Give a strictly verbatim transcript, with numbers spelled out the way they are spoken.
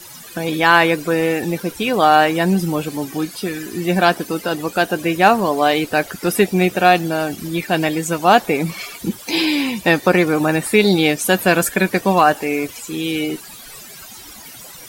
Я якби не хотіла, я не зможу, мабуть, зіграти тут адвоката диявола і так досить нейтрально їх аналізувати. Пориви в мене сильні, все це розкритикувати, всі